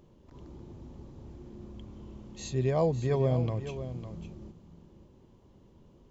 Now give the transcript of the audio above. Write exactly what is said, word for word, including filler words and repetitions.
сериал белая ночь